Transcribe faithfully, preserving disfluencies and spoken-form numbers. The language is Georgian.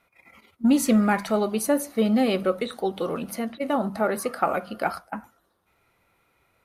მისი მმართველობისას ვენა ევროპის კულტურული ცენტრი და უმთავრესი ქალაქი გახდა.